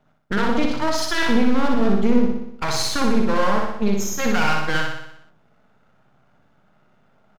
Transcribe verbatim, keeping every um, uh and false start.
Lors du transfert du membre dû à Sobibor, il s'évade.